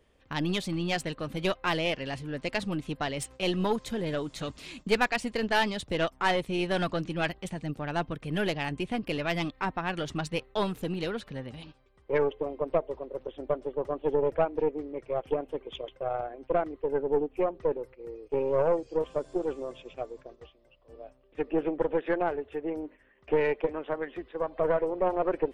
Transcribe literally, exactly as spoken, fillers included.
a niños y niñas del concello a leer en las bibliotecas municipales, el Moucho Leroucho. Lleva casi treinta años, pero ha decidido no continuar esta temporada porque no le garantizan que le vayan a pagar los más de once mil euros que le deben. Eu estou en contacto con representantes do Concello de Cambre, dime que a fianza que xa está en trámite de devolución, pero que, que outros facturas non se sabe cando se nos cobrar. Se ti és un profesional e che din que, que non saben se che van pagar ou non, a ver que